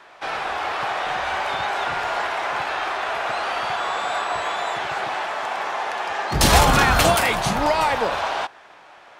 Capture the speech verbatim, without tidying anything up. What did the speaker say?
Oh, man, what a driver.